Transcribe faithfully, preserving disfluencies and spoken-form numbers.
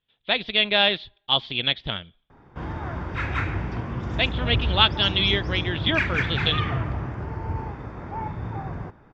Thanks again, guys. I'll see you next time. Thanks for making Locked On New York Rangers your first listen.